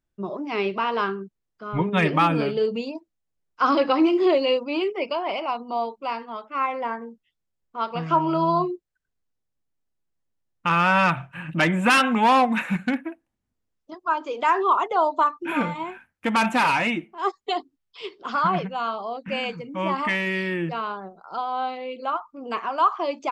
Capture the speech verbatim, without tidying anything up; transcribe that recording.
mỗi ngày ba lần. Mỗi Còn ngày ba những người lần. lười biếng, ờ có những người lười biếng thì có thể là một lần hoặc hai lần, hoặc là không luôn. Ừm, À, đánh răng đúng không? Nhưng mà chị đang hỏi đồ vật mà. Cái bàn chải. Thôi rồi, ok, chính Ok. xác. Trời ơi, lót não lót hơi